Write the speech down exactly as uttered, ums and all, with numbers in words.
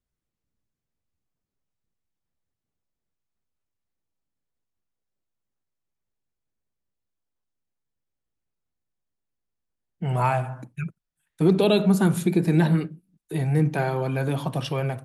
معاك. طب انت ايه رايك مثلا في فكره ان احنا، ان انت، ولا ده خطر شويه انك